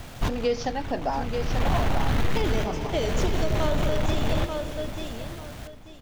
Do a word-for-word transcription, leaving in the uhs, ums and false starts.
Şimdi geçene kadar. Geçene kadar. Evet, evet, çok da fazla değil, fazla değil.